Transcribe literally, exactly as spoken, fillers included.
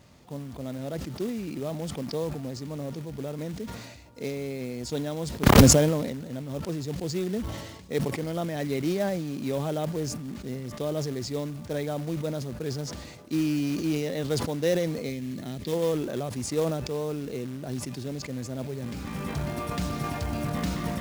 con, con la mejor actitud y vamos con todo, como decimos nosotros popularmente. Eh, soñamos pues, con estar en, lo, en, en la mejor posición posible, eh, porque no en la medallería y, y ojalá pues eh, toda la selección traiga muy buenas sorpresas y, y eh, responder en, en, a toda la afición, a todas las instituciones que nos están apoyando.